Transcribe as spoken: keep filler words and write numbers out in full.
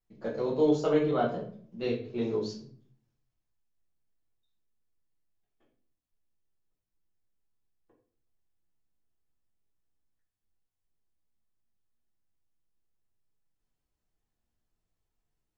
दिक्कत है, वो तो उस समय की बात है, देख लेंगे उस समय।